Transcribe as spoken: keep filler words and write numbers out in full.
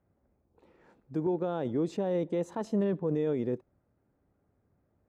누고가 요시야에게 사신을 보내어 이르되